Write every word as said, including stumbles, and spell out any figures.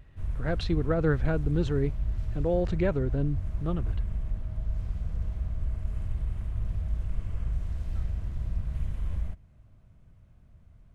Perhaps he would rather have had the misery and all together than none of it.